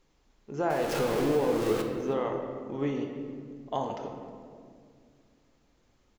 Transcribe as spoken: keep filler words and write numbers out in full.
That was the way out.